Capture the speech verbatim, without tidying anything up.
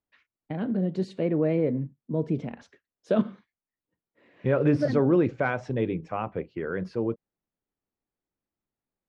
and I'm going to just fade away and multitask. So, you know, this is a really fascinating topic here. And so with